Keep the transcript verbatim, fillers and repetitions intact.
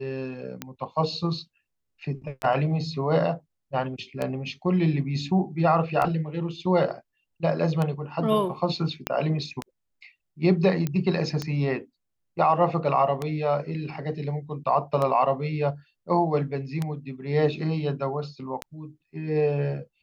متخصص في تعليم السواقة، يعني مش لأن مش كل اللي بيسوق بيعرف يعلم غيره السواقة، لا لازم أن يكون حد اه متخصص في تعليم السواقة. يبدأ يديك الأساسيات، يعرفك العربية إيه الحاجات اللي ممكن تعطل العربية، إيه هو البنزين والدبرياج، إيه هي دواسة الوقود، إيه